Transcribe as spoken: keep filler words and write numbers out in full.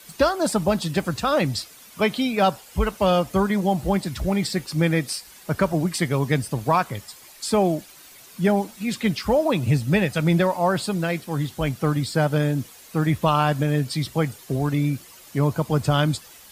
done this a bunch of different times. Like he uh, put up uh, thirty-one points in twenty-six minutes a couple weeks ago against the Rockets. So, you know, he's controlling his minutes. I mean, there are some nights where he's playing thirty-seven, thirty-five minutes. He's played forty, you know, a couple of times.